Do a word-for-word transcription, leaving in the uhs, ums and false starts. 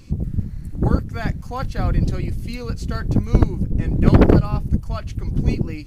Work that clutch out until you feel it start to move, and don't let off the clutch completely